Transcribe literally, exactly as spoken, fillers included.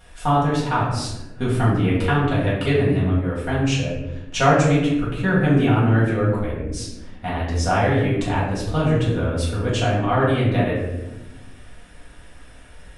Father's house, who from the account I have given him of your friendship, charged me to procure him the honor of your acquaintance, and I desire you to add this pleasure to those for which I am already indebted